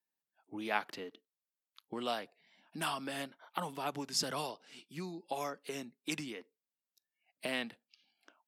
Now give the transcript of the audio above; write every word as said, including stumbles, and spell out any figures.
reacted. We're like, nah, man, I don't vibe with this at all. You are an idiot. And